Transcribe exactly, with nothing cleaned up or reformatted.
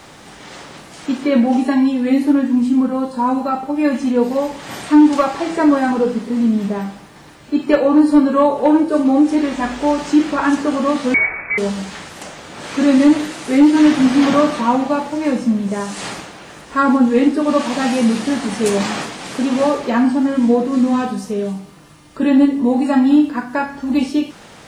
이때 모기장이 왼손을 중심으로 좌우가 포개어지려고 상부가 팔자 모양으로 비틀립니다. 이때 오른손으로 오른쪽 몸체를 잡고 지퍼 안쪽으로 돌려요. 그러면 왼손을 중심으로 좌우가 포개어집니다. 다음은 왼쪽으로 바닥에 눕혀주세요. 그리고 양손을 모두 놓아주세요. 그러면 모기장이 각각 두 개씩